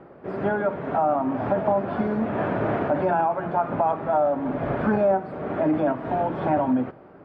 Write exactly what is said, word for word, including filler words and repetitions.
Stereo um, headphone cue. Again, I already talked about um, preamps and again, a full channel mix.